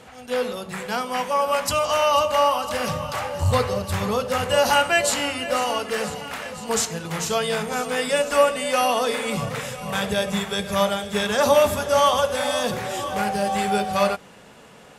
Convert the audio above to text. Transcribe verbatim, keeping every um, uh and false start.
دل دیدم آقا با تو آباده، خدا تو رو داده همه چی داده، مشکل گشای همه دنیایی، مددی به کارم گره افتاده، مددی به کارم